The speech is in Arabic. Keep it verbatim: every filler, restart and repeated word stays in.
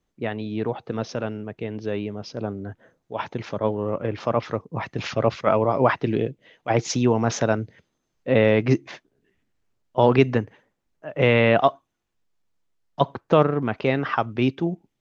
يعني رحت مثلا مكان زي مثلا واحة الفرافرة الفرافرة واحة الفرافرة أو واحة ال- واحة سيوة مثلا. اه ج- آه، جدا. آه، أ- أكتر مكان حبيته